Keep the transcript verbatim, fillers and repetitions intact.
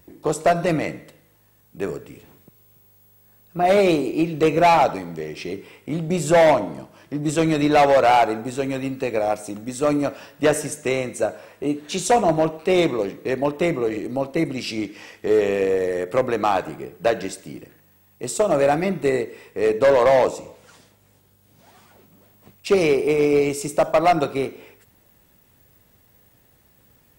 costantemente, devo dire. Ma è il degrado invece, il bisogno, il bisogno di lavorare, il bisogno di integrarsi, il bisogno di assistenza. E ci sono molteplici, molteplici, molteplici eh, problematiche da gestire e sono veramente eh, dolorosi. Cioè, eh, si sta parlando che